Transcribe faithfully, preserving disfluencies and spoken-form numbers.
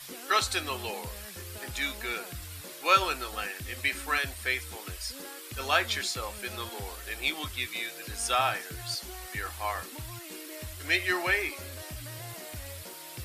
Trust in the Lord, and do good. Dwell in the land, and befriend faithfulness. Delight yourself in the Lord, and he will give you the desires of your heart. Commit your ways